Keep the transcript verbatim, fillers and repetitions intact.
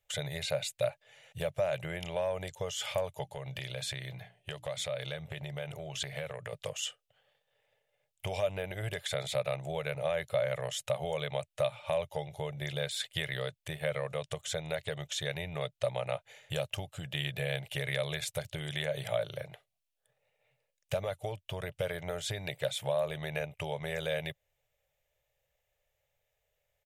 Launikosksen isästä ja päädyin Launikos Halkokondilesiin, joka sai lempinimen Uusi Herodotos. Tuhannen yhdeksänsadan vuoden aikaerosta huolimatta Halkonkondiles kirjoitti Herodotoksen näkemyksiä innoittamana ja Thukydideen kirjallista tyyliä ihaillen. Tämä kulttuuriperinnön sinnikäs vaaliminen tuo mieleeni